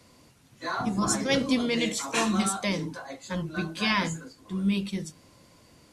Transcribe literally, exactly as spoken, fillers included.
He was twenty minutes from his tent, and began to make his